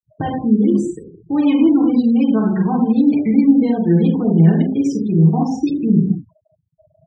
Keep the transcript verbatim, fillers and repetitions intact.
Patrice, pourriez-vous nous résumer dans les grandes lignes l'univers de Requiem et ce qui le rend si unique?